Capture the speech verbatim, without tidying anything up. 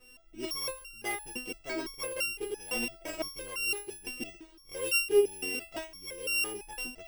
y eso va, va a hacer que todo el cuadrante, que llamamos el cuadrante noroeste, es decir, oeste de Castilla y León, por supuesto